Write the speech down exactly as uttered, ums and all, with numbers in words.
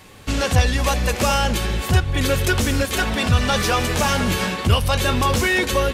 I tell you what the plan, stepping, stepping, stepping on the jump pan. No for them a weak, but